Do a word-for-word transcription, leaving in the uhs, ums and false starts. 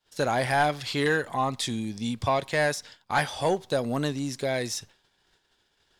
that I have here onto the podcast. I hope that one of these guys